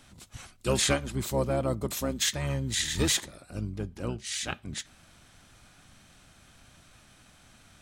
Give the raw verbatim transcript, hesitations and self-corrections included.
Del Satins before that, our good friend Stan Zizka and the Del Satins.